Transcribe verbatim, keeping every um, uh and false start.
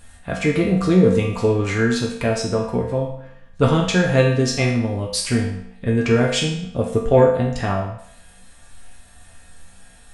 After getting clear of the enclosures of Casa del Corvo, the hunter headed his animal upstream in the direction of the port and town.